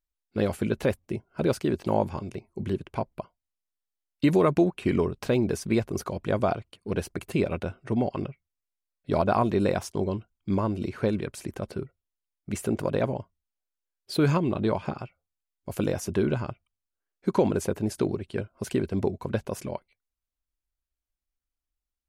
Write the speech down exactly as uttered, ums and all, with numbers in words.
När jag fyllde trettio hade jag skrivit en avhandling och blivit pappa. I våra bokhyllor trängdes vetenskapliga verk och respekterade romaner. Jag hade aldrig läst någon manlig självhjälpslitteratur. Visste inte vad det var. Så hur hamnade jag här? Varför läser du det här? Hur kommer det sig att en historiker har skrivit en bok av detta slag?